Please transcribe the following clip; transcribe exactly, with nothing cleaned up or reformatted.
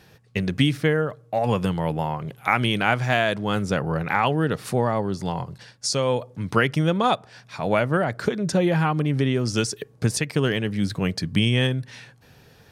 And to be fair, all of them are long. I mean, I've had ones that were an hour to four hours long. So I'm breaking them up. However, I couldn't tell you how many videos this particular interview is going to be in.